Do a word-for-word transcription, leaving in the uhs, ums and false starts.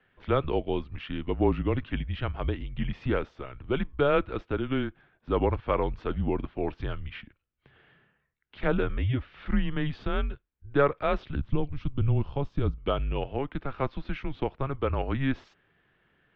ایسلند آغاز میشه و واژگان کلیدیش هم همه انگلیسی هستند، ولی بعد از طریق زبان فرانسوی وارد فارسی هم میشه. کلمه فری میسن در اصل اطلاق میشد به نوع خاصی از بناها که تخصصشون ساختن بناهای